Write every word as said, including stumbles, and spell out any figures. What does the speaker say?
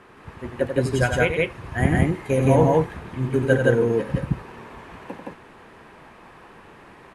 picked up his jacket and came out into the road.